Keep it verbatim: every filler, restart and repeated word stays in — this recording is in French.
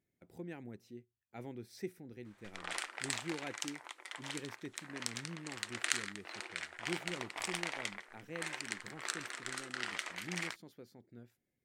la première moitié, avant de s'effondrer littéralement. Les yeux ratés, il lui restait tout de même un immense défi à l'U S Open. Devenir le premier homme à réaliser les grands chelems sur une année depuis mille neuf cent soixante-neuf,